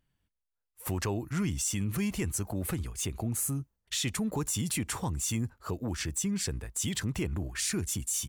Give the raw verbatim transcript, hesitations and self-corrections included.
福州瑞芯微电子股份有限公司是中国极具创新和务实精神的集成电路设计企